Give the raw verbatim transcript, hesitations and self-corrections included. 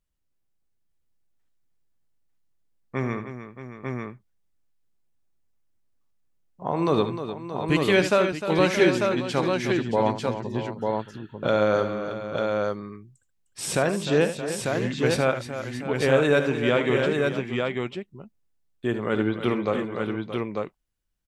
Hı hı. Hı hı. Anladım. Anladım. Peki mesela o zaman şöyle diyeyim. Çok, çok, çok bağlantılı bir konu. Çok bağlantılı bir konu. Eee, sence rü- mesela rü- bu eğer ileride rüya görecek mi? Rüya görecek mi? Diyelim öyle bir durumda. Diyelim öyle bir durumda.